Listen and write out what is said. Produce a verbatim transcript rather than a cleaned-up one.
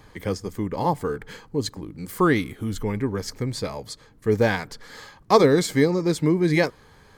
because the food offered was gluten-free. Who's going to risk themselves for that? Others feel that this move is yet